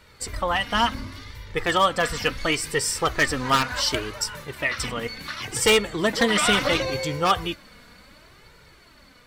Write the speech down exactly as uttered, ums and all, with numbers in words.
to collect that, because all it does is replace the slippers and lampshade, effectively. Same, literally the same thing, you do not need